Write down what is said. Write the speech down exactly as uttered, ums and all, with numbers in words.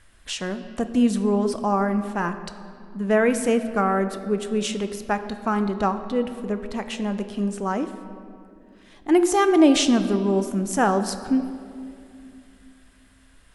Sure that these rules are, in fact, the very safeguards which we should expect to find adopted for the protection of the king's life? An examination of the rules themselves